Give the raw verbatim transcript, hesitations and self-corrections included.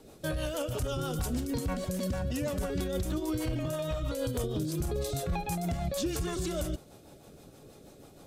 Yeah, when you're doing marvelous, Jesus, you're